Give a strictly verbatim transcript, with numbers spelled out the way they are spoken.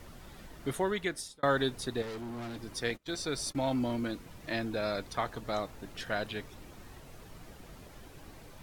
Before we get started today, we wanted to take just a small moment and uh, talk about the tragic